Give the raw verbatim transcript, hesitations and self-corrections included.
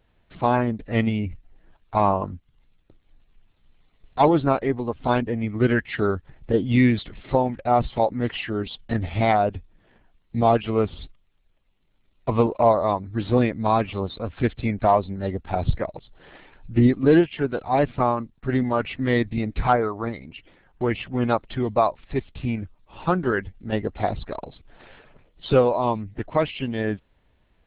find any, um, I was not able to find any literature that used foamed asphalt mixtures and had modulus of a, or um, resilient modulus of fifteen thousand megapascals. The literature that I found pretty much made the entire range, which went up to about fifteen hundred megapascals. So um, the question is,